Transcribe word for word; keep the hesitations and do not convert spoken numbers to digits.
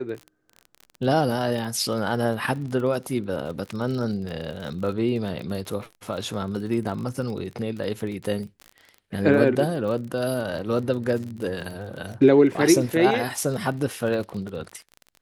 كده. لا لا يعني أصلاً انا لحد دلوقتي ب- بتمنى ان مبابي ما, ما يتوفقش مع مدريد عامة ويتنقل لأي فريق تاني. يعني الواد آه، ده الواد ده الواد ده بجد آه، لو الفريق واحسن في فايق، احسن حد في فريقكم دلوقتي.